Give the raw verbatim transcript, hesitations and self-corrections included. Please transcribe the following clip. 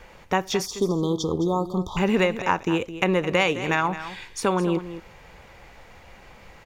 That's just human nature. We are competitive at the end of the day, you know? So when you